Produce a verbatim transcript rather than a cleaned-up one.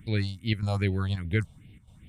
even though they were, you know, good